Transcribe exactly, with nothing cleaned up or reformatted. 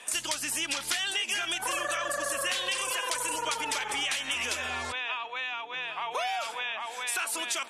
C'est trop zizi, moi fais le nigga. Jamais dit nous gars ou c'est elle nigga. Cette fois c'est nous pas vin papier, nigga. Ah ouais, ah ouais, ah ouais, ah ouais, ah ouais. Ça son chop.